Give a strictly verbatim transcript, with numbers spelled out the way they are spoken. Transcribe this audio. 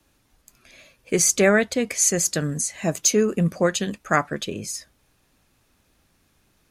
Hysteretic systems have two important properties.